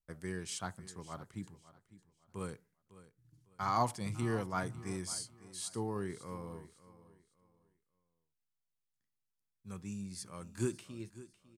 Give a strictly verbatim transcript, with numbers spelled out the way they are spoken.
like very shocking to a lot of people. But I often hear like this story of, you know, these uh, good kids